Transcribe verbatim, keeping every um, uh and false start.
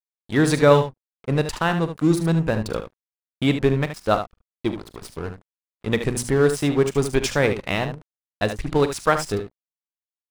Years ago, in the time of Guzman Bento, he had been mixed up, it was whispered, in a conspiracy which was betrayed and, as people expressed it,